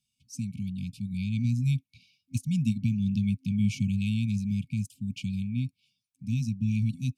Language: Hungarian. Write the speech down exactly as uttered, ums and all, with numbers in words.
szinkronját fogja elemezni. Ezt mindig bemondom itt a műsor elején, ez már kezd furcsa lenni, de az a baj, hogy